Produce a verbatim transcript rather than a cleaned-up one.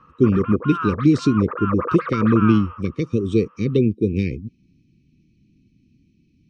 cùng một mục đích là đưa sự nghiệp của Bụt Thích Ca Mâu Ni và các hậu duệ Á Đông của Ngài